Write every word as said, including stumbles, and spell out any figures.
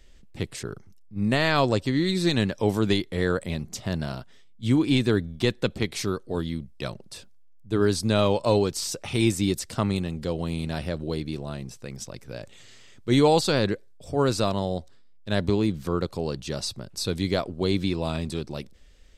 picture. Now, like if you're using an over-the-air antenna, you either get the picture or you don't. There is no, oh, it's hazy, it's coming and going, I have wavy lines, things like that. But you also had horizontal and I believe vertical adjustment. So if you got wavy lines, it would like